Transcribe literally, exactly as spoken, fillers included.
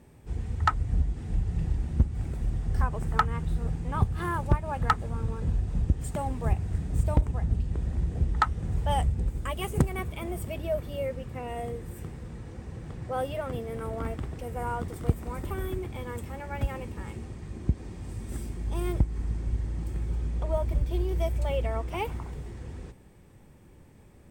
Cobblestone, actually. No, ah, why do I grab the wrong one? Stone brick. Stone brick. But I guess I'm going to have to end this video here because, well, you don't need to know why, because I'll just waste more time, and I'm kind of running out of time. And we'll continue this later, okay?